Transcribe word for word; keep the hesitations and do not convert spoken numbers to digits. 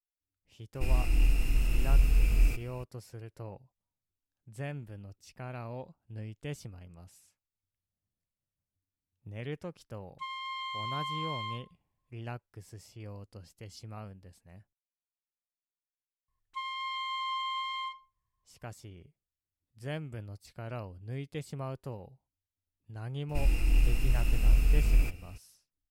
人はリラックスしようとすると全部の力を抜いてしまいます。寝るときと同じようにリラックスしようとしてしまうんですね。しかし全部の力を抜いてしまうと何もできなくなってしまいます。